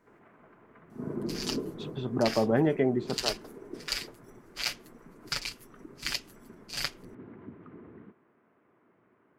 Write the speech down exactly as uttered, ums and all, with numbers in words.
Seberapa banyak yang diserap?